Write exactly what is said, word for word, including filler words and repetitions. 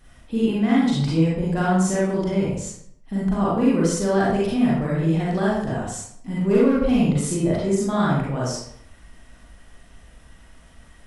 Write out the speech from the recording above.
He imagined he had been gone several days, and thought we were still at the camp where he had left us, and we were pained to see that his mind was